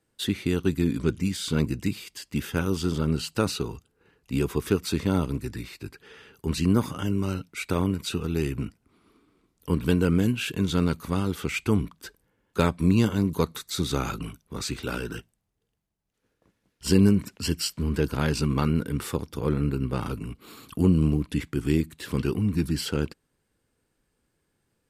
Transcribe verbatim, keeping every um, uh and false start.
Zigjährige überdies sein Gedicht die Verse seines Tasso, die er vor vierzig Jahren gedichtet, um sie noch einmal staunend zu erleben. Und wenn der Mensch in seiner Qual verstummt, gab mir ein Gott zu sagen, was ich leide. Sinnend sitzt nun der greise Mann im fortrollenden Wagen, unmutig bewegt von der Ungewissheit,